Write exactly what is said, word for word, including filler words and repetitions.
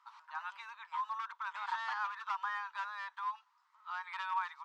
ഞങ്ങൾക്ക് ഇത് കിട്ടുമെന്നുള്ളൊരു പ്രതീക്ഷ അവർ തന്നാൽ ഞങ്ങൾക്ക് അത് ഏറ്റവും അനുഗ്രഹമായിരിക്കും.